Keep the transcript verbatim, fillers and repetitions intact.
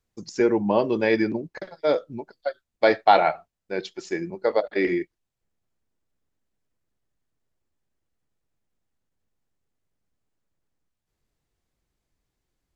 do ser humano, né? Ele nunca, nunca vai, vai parar, né? Tipo assim, ele nunca vai.